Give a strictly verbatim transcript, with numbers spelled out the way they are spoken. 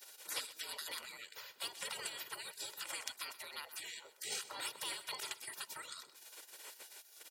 including the authorities, because the factor not, might be open to the perfect rule.